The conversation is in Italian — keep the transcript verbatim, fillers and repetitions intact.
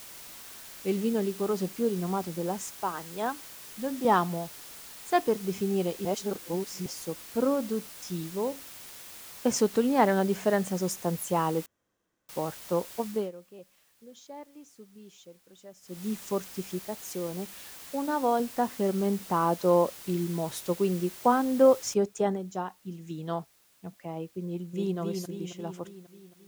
è il vino liquoroso più rinomato della Spagna, dobbiamo saper definire il processo produttivo e sottolineare una differenza sostanziale porto, ovvero che lo sherry subisce il processo di fortificazione una volta fermentato il mosto, quindi quando si ottiene già il vino, ok? Quindi il vino che subisce la fortificazione.